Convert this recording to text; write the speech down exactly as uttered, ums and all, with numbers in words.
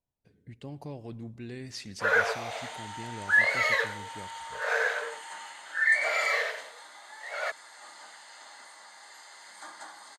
eût encore redoublé s'ils avaient senti combien leur vitesse était médiocre.